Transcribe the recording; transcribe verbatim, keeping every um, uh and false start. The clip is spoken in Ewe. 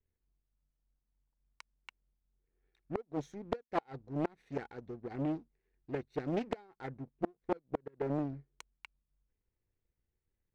Wogosu de ta agu na fia Adogbeami le Tsiamigã Aɖukpo ƒe gbeɖeɖe nu.